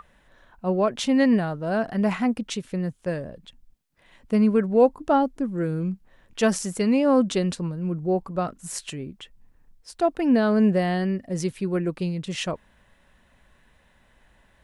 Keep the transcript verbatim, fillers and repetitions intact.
a watch in another, and a handkerchief in a third. Then he would walk about the room, just as any old gentleman would walk about the street, stopping now and then as if he were looking into shop.